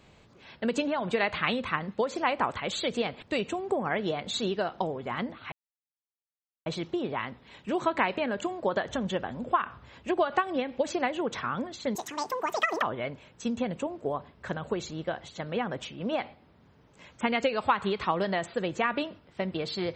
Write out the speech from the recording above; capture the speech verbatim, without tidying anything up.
那么今天我们就来谈一谈薄熙来倒台事件对中共而言是一个偶然还还是必然？如何改变了中国的政治文化？如果当年薄熙来入常，甚至成为中国最高领导人，今天的中国可能会是一个什么样的局面？参加这个话题讨论的四位嘉宾分别是